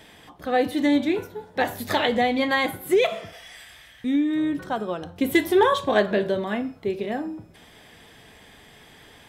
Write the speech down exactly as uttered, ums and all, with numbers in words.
Travailles-tu dans les jeans, toi? Parce que tu travailles dans les miennes asti. Ultra drôle. Qu'est-ce que tu manges pour être belle de même? Tes graines?